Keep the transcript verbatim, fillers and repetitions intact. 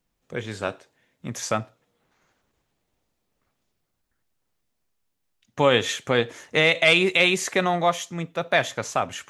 Pois, exato. Interessante. Pois, pois. É, é, é isso que eu não gosto muito da pesca, sabes?